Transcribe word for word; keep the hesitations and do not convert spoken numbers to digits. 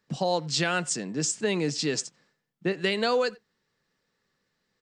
Paul Johnson. This thing is just, they, they know what,